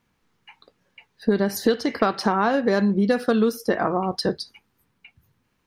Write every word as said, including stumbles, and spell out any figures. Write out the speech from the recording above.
Für das vierte Quartal werden wieder Verluste erwartet.